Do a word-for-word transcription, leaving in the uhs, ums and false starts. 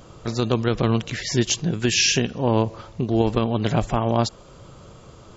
Bardzo dobre warunki fizyczne, wyższy o głowę od Rafała.